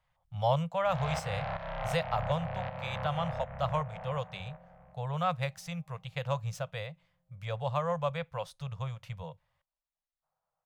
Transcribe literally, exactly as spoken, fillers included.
মন কৰা হৈছে যে আগন্তুক কেইটামান সপ্তাহৰ ভিতৰতেই কৰোনা ভেকচিন প্ৰতিষেধক হিচাপে ব্যৱহাৰৰ বাবে প্ৰস্তুত হৈ উঠিব।